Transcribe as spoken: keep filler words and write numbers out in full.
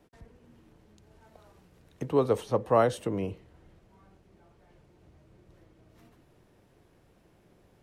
It was a surprise to me.